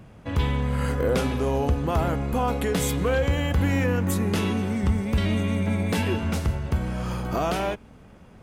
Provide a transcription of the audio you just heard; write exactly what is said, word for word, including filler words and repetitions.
And though my pockets may be empty, I